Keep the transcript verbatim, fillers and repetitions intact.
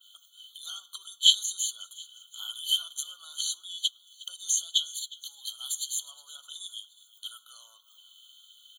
Jan Kurík šesťdesiat a Richard Zelenáš Sulíč päťdesiatšesť plus Rastislavovia meniny. Drgo.